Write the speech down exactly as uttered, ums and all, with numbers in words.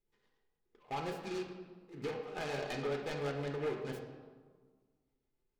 honestly जो Android का environment वो इतना